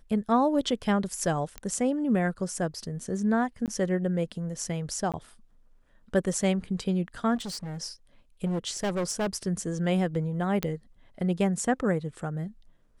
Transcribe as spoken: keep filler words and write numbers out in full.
In all which account of self, the same numerical substance is not considered a making the same self, but the same continued consciousness, in which several substances may have been united, and again separated from it,